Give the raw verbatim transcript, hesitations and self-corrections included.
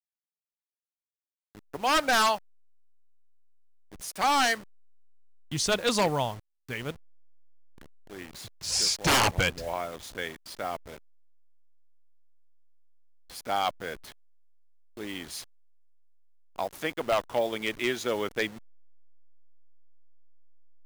Come on now. It's time. You said Izzo wrong, David. Please. Stop it. Ohio State. Stop it. Stop it. Please. I'll think about calling it Izzo if they